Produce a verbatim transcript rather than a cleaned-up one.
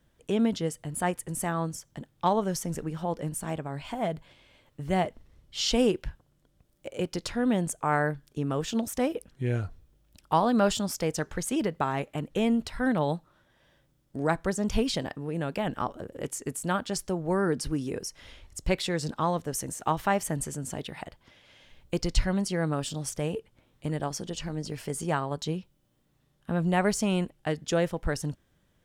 images and sights and sounds and all of those things that we hold inside of our head that shape, it determines our emotional state. Yeah. All emotional states are preceded by an internal representation. You know, again, it's it's not just the words we use. It's pictures and all of those things, all five senses inside your head. It determines your emotional state, and it also determines your physiology. I've never seen a joyful person